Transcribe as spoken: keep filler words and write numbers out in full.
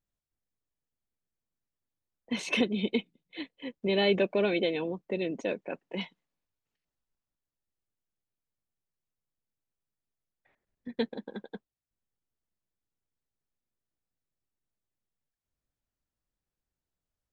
確かに狙いどころみたいに思ってるんちゃうかって。